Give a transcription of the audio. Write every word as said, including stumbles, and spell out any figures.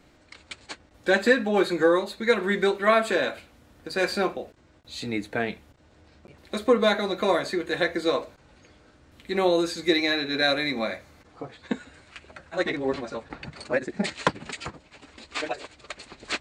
That's it, boys and girls. We got a rebuilt drive shaft. It's that simple. She needs paint. Let's put it back on the car and see what the heck is up. You know, all this is getting edited out anyway. Of course. I like making more work for myself.